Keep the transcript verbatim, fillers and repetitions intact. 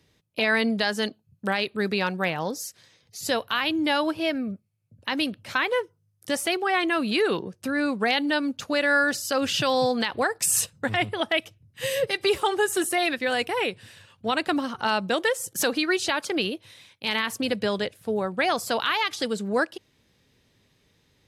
Aaron doesn't write Ruby on Rails. So I know him, I mean, kind of the same way I know you, through random Twitter social networks, right? Mm-hmm. Like, it'd be almost the same if you're like, hey, want to come uh, build this? So he reached out to me and asked me to build it for Rails. So I actually was working